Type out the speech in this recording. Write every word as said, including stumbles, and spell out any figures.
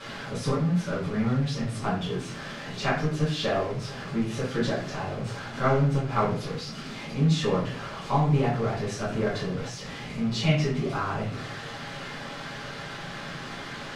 Assortments of ringers and sponges, chaplets of shells, wreaths of projectiles, garlands of howitzers. In short, all the apparatus of the artillerist enchanted the eye